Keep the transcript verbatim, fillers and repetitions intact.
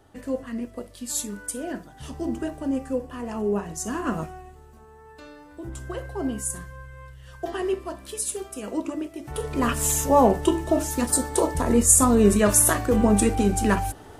Que ou pas n'importe qui sur terre. Ou doit connaître que ou pas là au hasard. Ou doit connaître ça. Ou pas n'importe qui sur terre. Ou doit mettre toute la foi, toute confiance totale et sans réserve. Ça que bon Dieu t'a dit la